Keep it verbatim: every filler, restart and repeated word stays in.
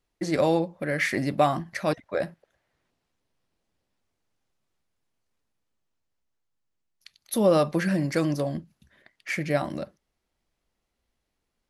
十几欧或者十几磅，超级贵。做的不是很正宗，是这样的。